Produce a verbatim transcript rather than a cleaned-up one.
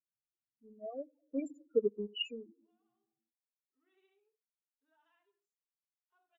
You know, this could be true.